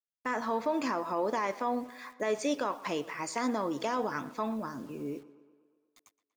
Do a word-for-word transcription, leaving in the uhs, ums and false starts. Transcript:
八號風球好大風，荔枝角琵琶山路而家橫風橫雨。